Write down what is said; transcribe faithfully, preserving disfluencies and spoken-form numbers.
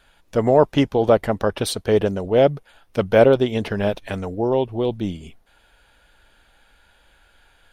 The more people that can participate in the web, the better the Internet and the world will be.